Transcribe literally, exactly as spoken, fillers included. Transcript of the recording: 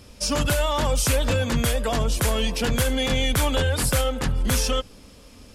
شده عاشق نگاش وای که نمیدونستم میشه